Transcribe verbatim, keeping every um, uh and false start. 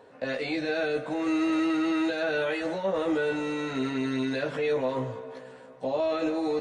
أإذا كنا عظاما نخرة قالوا